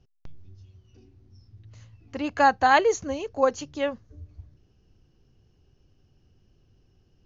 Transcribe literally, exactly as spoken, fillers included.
три кота лесные котики